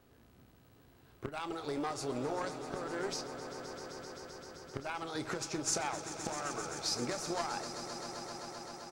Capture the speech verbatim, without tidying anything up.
Predominantly Muslim north, herders. Predominantly Christian south, farmers. And guess what?